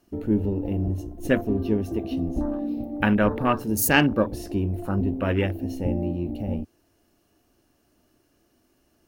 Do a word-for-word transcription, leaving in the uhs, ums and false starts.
approval in several jurisdictions and are part of the Sandbox scheme funded by the F S A in the U K.